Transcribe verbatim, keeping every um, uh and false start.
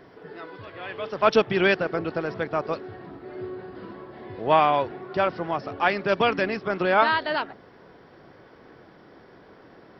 Mi-am pus ochelari, vreau să faci o piruetă pentru telespectatori. Wow, chiar frumoasă. Ai întrebări, Denis, pentru ea? Da, da, da.